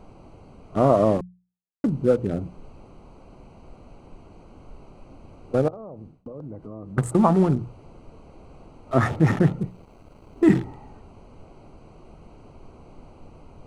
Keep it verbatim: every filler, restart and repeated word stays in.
اه اه دلوقتي يعني. ما انا اه بقول لك اه بس هم عموما.